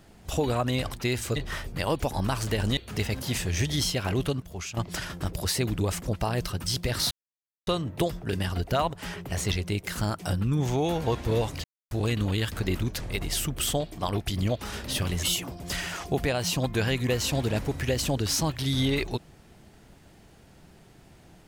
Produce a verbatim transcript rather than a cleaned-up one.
Programmé mais report en mars dernier, d'effectifs judiciaires à l'automne prochain. Un procès où doivent comparaître dix personnes, dont le maire de Tarbes. La C G T craint un nouveau report qui pourrait nourrir que des doutes et des soupçons dans l'opinion sur les élections. Opération de régulation de la population de sangliers au